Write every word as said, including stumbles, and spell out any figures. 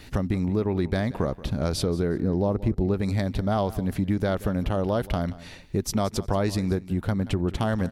from being literally bankrupt. Uh, so there are you know, a lot of people living hand to mouth, and if you do that for an entire lifetime, it's not surprising that you come into retirement